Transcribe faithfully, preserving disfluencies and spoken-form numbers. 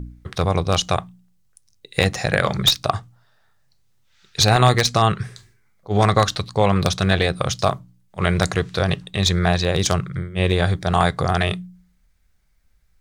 kryptovaluutasta Ethereumista. Ja sehän oikeastaan, kun vuonna kaksituhattakolmetoista neljätoista oli niitä kryptojen ensimmäisiä ison mediahypen aikoja, niin